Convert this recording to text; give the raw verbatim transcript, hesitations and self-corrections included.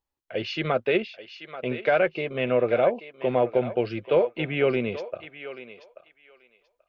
Així mateix, encara que en menor grau, com a compositor i violinista.